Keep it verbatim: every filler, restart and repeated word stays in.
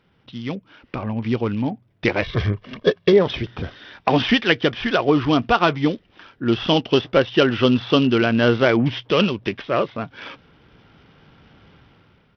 par l'environnement terrestre. Et ensuite Ensuite, la capsule a rejoint par avion le centre spatial Johnson de la NASA à Houston, au Texas, hein,